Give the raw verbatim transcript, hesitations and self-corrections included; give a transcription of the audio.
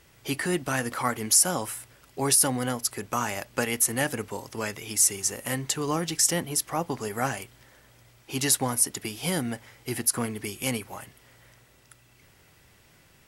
He could buy the card himself, or someone else could buy it, but it's inevitable the way that he sees it, and to a large extent he's probably right. He just wants it to be him if it's going to be anyone.